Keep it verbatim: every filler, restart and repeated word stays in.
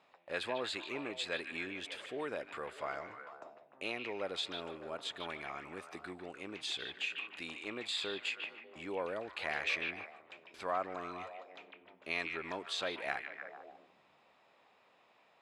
as well as the image that it used for that profile, and it'll let us know what's going on with the Google image search, the image search U R L caching, throttling, and remote site access.